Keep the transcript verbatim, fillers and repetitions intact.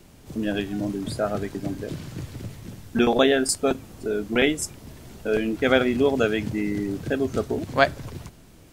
premier régiment de hussards avec les Anglais. Le Royal Scot euh, Greys, euh, une cavalerie lourde avec des très beaux chapeaux. Ouais.